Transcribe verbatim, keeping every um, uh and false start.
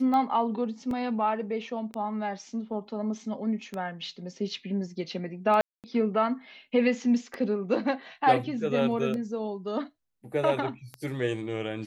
algoritmaya bari beş on puan versin. Sınıf ortalamasına on üç vermişti. Mesela hiçbirimiz geçemedik. Daha ilk yıldan hevesimiz kırıldı. Herkes kadar da- demoralize oldu. Bu kadar da küstürmeyin öğrenci.